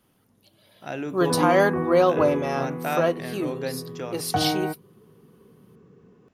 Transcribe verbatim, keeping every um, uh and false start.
Retired railwayman Fred Hughes is chief